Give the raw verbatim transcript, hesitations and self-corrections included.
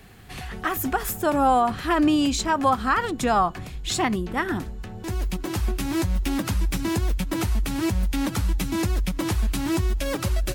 از بس تو را همیشه و هر جا شنیدم.